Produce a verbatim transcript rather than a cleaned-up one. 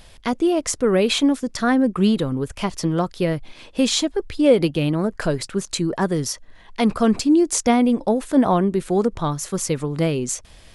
At the expiration of the time agreed on with Captain Lockyer, his ship appeared again on the coast with two others, and continued standing off and on before the pass for several days.